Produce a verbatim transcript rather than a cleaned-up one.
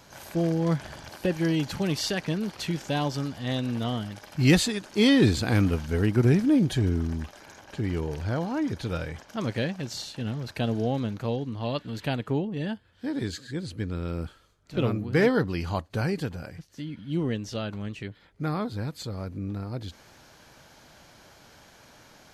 for February twenty-second, two thousand nine. Yes, it is, and a very good evening to to you all. How are you today? I'm okay. It's, you know, it's kind of warm and cold and hot, and it was kind of cool, yeah? It is. It has been a... It's been an unbearably hot day today. You, you were inside, weren't you? No, I was outside, and uh, I just